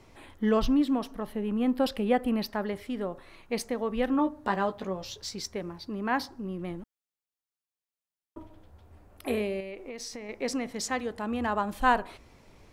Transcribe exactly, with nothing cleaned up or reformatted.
los mismos procedimientos que ya tiene establecido este Gobierno para otros sistemas, ni más ni menos. Eh, es, es necesario también avanzar